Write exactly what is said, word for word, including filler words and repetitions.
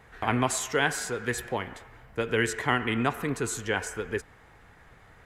I must stress at this point that there is currently nothing to suggest that this